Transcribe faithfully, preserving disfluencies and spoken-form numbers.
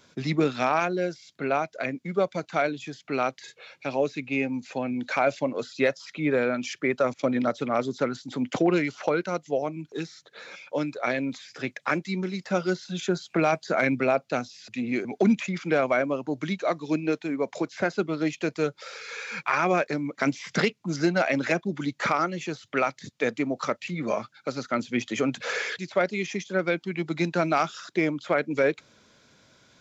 liberales Blatt, ein überparteiliches Blatt, herausgegeben von Karl von Ossietzky, der dann später von den Nationalsozialisten zum Tode gefoltert worden ist. Und ein strikt antimilitaristisches Blatt, ein Blatt, das die Untiefen der Weimarer Republik ergründete, über Prozesse berichtete, aber im ganz strikten Sinne ein republikanisches Blatt der Demokratie war. Das ist ganz wichtig. Und die zweite Geschichte der Weltbühne beginnt dann nach dem Zweiten Weltkrieg.